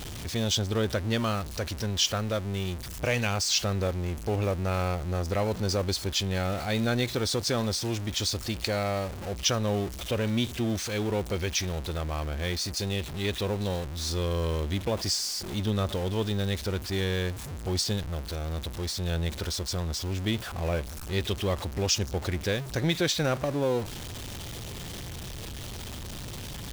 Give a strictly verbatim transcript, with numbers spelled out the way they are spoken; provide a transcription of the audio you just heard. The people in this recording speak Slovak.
finančné zdroje, tak nemá taký ten štandardný, pre nás štandardný pohľad na, na zdravotné zabezpečenia, aj na niektoré sociálne služby, čo sa týka občanov, ktoré my tu v Európe väčšinou teda máme. Hej, síce nie, je to rovno z výplaty, idú na to odvody na niektoré tie poistenia, no teda na to poistenia niektoré sociálne služby, ale je to tu ako plošne pokryté. Tak mi to ešte napadlo